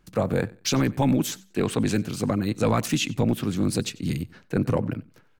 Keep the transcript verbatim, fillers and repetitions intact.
sprawę, przynajmniej pomóc tej osobie zainteresowanej załatwić i pomóc rozwiązać jej ten problem.